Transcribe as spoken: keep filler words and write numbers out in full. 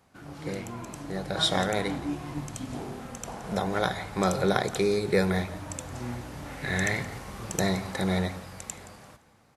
Ok, giờ ta xóa cái này đi, đóng nó lại, mở lại cái đường này. Đấy, đây thằng này này